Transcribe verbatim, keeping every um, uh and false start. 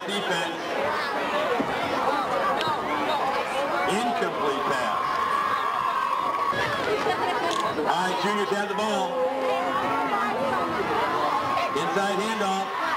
Defense. Incomplete pass. All right, Juniors have the ball. Inside handoff.